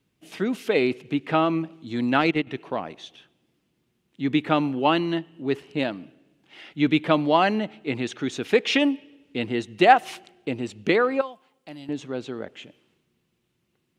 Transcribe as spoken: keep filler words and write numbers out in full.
through faith, become united to Christ. You become one with Him. You become one in His crucifixion, in His death, in His burial, and in His resurrection.